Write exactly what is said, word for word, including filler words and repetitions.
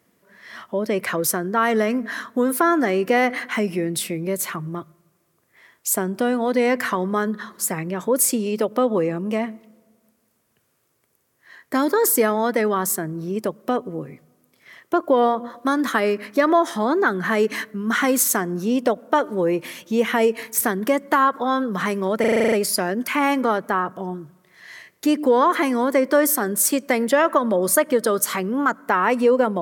我哋求神帶領，換翻嚟嘅係完全嘅沉默。神對我哋嘅求問成日好似已讀不回咁嘅，但好多時候我哋話神已讀不回。不過問題有冇可能係唔係神已讀不回，而係神嘅答案唔係我哋想聽個答案？結果係我哋對神設定咗一個模式，叫做請勿打擾嘅模式。